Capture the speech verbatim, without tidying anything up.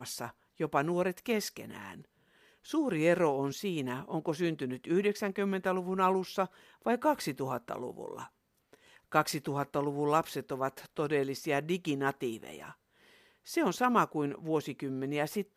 Euroopassa, jopa nuoret keskenään. Suuri ero on siinä, onko syntynyt yhdeksänkymmentäluvun alussa vai kaksituhattaluvulla. kaksituhattaluvun lapset ovat todellisia diginatiiveja. Se on sama kuin vuosikymmeniä sitten